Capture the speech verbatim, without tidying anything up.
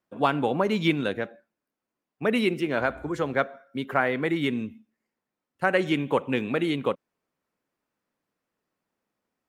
วันบอกไม่ได้ยินเหรอครับไม่ได้ยินจริงเหรอครับคุณผู้ชมครับมีใครไม่ได้ยินถ้าได้ยินกดหนึ่งไม่ได้ยินกด